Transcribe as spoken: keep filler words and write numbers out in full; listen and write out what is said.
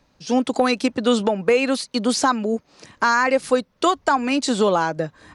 Junto com a equipe dos bombeiros e do SAMU, a área foi totalmente isolada.